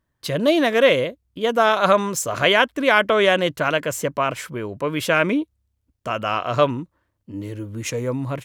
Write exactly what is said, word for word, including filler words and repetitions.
चेन्नैनगरे यदा अहं सहयात्रि आटोयाने चालकस्य पार्श्वे उपविशामि तदा अहं निर्विषयं हर्षामि।